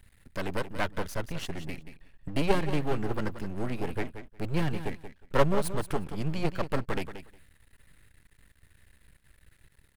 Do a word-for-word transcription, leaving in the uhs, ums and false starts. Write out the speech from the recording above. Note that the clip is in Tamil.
தலைவர் டாக்டர் சதீஷ் ரெட்டி, டிஆர்டிஓ நிறுவனத்தின் ஊழியர்கள், விஞ்ஞானிகள், பிரம்மோஸ் மற்றும் இந்திய கப்பல் படை